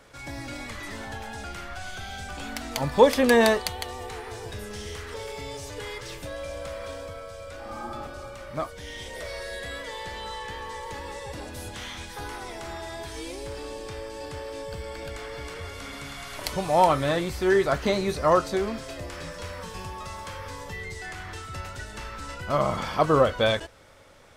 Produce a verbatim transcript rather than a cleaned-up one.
I'm pushing it. No. Come on, man. You serious? I can't use R two? Uh, I'll be right back.